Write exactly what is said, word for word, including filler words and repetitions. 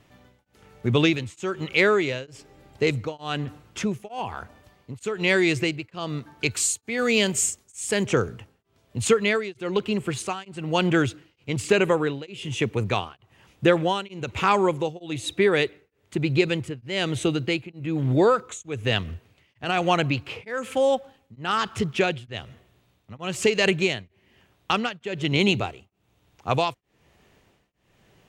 We believe in certain areas they've gone too far. In certain areas they become experience-centered. In certain areas they're looking for signs and wonders instead of a relationship with God. They're wanting the power of the Holy Spirit to be given to them so that they can do works with them. And I want to be careful not to judge them. And I want to say that again. I'm not judging anybody. I've often